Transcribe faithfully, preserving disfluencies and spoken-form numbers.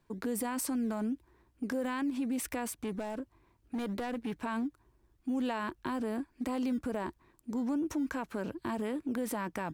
गोजा चन्दन, गोरान हिबिस्कास बिबार, मेद्दार बिफां, मुला आरो दालिमफोरा गुबुन फुंखाफोर आरो गोजा गाब।